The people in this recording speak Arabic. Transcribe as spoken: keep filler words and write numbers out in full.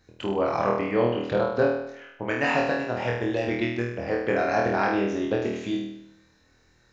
وعربيات والكلام ده. ومن ناحية تانية أنا بحب اللعب جدا، بحب الألعاب العالية زي باتل فيلد